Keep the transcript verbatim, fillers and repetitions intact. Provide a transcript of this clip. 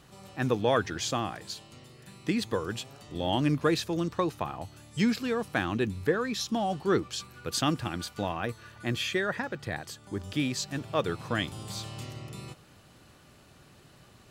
and the larger size. These birds, long and graceful in profile, usually are found in very small groups, but sometimes fly and share habitats with geese and other cranes.